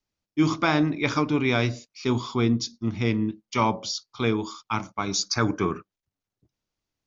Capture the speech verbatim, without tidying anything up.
Uwchben iachawdwriaeth lluwchwynt ynghlyn jobs clywch arfbais tewdwr.